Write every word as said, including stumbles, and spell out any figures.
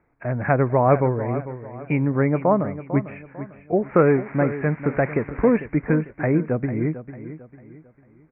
and had a rivalry in Ring of Honor, which also makes sense that that gets pushed because A E W